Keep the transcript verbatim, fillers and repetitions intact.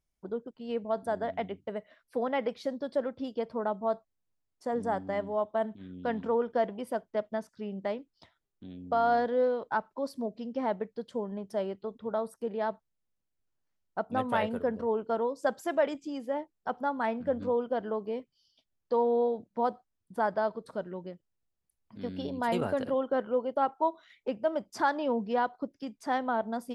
दो, क्योंकि ये बहुत ज्यादा हम्म एडिक्टिव है। फोन एडिक्शन तो चलो ठीक है, थोड़ा बहुत चल जाता है, हम्म वो अपन हम्म कंट्रोल कर भी सकते हैं अपना स्क्रीन टाइम। हम्म पर आपको स्मोकिंग की हैबिट तो छोड़नी चाहिए, तो थोड़ा उसके लिए आप अपना मैं ट्राई माइंड करूंगा। कंट्रोल करो। सबसे बड़ी चीज है, अपना माइंड हम्म कंट्रोल कर लोगे तो बहुत ज्यादा कुछ कर लोगे। क्योंकि हम्म सही माइंड बात है। कंट्रोल कर लोगे तो आपको एकदम इच्छा नहीं होगी, आप खुद की इच्छाएं मारना